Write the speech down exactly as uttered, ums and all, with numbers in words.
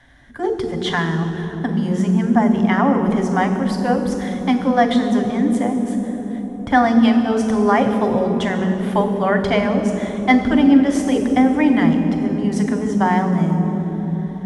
Good to the child, amusing him by the hour with his microscopes and collections of insects, telling him those delightful old German folklore tales, and putting him to sleep every night to the music of his violin.